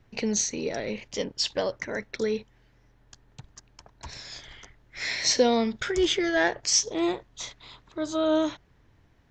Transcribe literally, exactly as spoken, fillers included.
You can see I didn't spell it correctly. So I'm pretty sure that's it for the